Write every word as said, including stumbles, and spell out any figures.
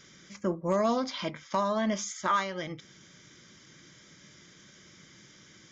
The world had fallen a silent